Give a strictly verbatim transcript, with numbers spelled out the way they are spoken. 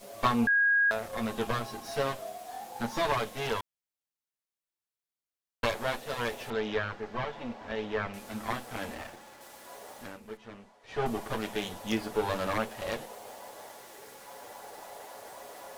on, uh, on the device itself. That's not ideal. Ratel actually uh, they're writing a um, an iPhone app, um, which I'm sure will probably be usable on an iPad.